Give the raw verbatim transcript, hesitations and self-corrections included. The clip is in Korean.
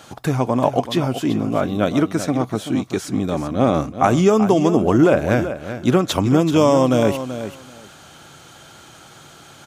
억퇴하거나 억제할 수 있는 거 아니냐 이렇게 생각할 수 있겠습니다만은 아이언돔은 원래 이런 전면전에